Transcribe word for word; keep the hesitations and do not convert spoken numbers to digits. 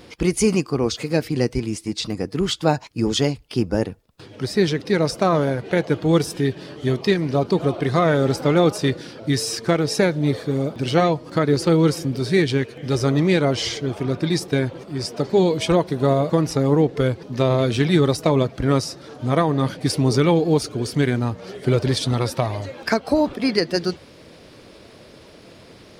predsednik Koroškega filatelističnega društva Jože Keber. Presežek te razstave, pete po vrsti, je v tem, da tokrat prihajajo razstavljavci iz kar sedmih držav, kar je svoj vrstni dosežek, da zanimiraš filateliste iz tako širokega konca Evrope, da želijo razstavljati pri nas na Ravnah, ki smo zelo ozko usmerjena filatelistična razstava. Kako pridete do